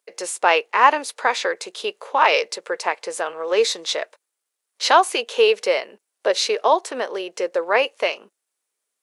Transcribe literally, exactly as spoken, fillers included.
despite Adam's pressure to keep quiet to protect his own relationship. Chelsea caved in, but she ultimately did the right thing.